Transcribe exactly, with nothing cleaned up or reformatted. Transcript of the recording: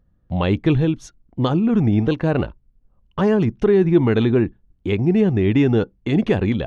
Michael Phelps നല്ലൊരു നീന്തൽക്കാരനാ. അയാൾ ഇത്രയധികം മെഡലുകൾ എങ്ങനെയാ നേടിയെന്ന് എനിക്കറിയില്ല.